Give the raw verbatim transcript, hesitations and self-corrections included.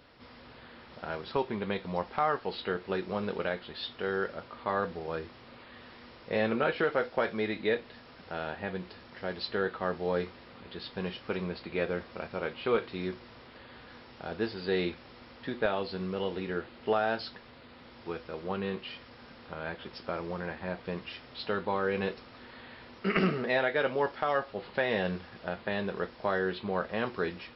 I was hoping to make a more powerful stir plate, one that would actually stir a carboy. And I'm not sure if I've quite made it yet. I uh, haven't tried to stir a carboy. I just finished putting this together, but I thought I'd show it to you. Uh, this is a two thousand milliliter flask with a one inch, uh, actually it's about a one and a half inch stir bar in it. And I got a more powerful fan, a fan that requires more amperage.